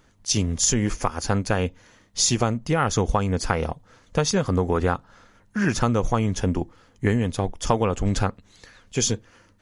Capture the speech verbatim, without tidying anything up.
仅次于法餐在西方第二受欢迎的菜肴。但现在很多国家日餐的欢迎程度远远超超过了中餐，就是